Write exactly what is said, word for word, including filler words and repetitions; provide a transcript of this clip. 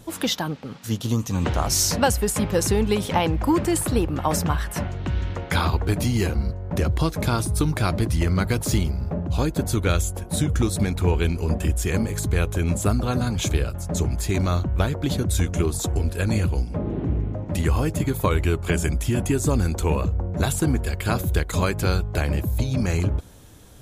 aufgestanden. Wie gelingt Ihnen das? Was für Sie persönlich ein gutes Leben ausmacht. Carpe Diem, der Podcast zum Carpe Diem Magazin. Heute zu Gast Zyklus-Mentorin und T C M-Expertin Sandra Langschwert zum Thema weiblicher Zyklus und Ernährung. Die heutige Folge präsentiert dir Sonnentor. Lasse mit der Kraft der Kräuter deine Female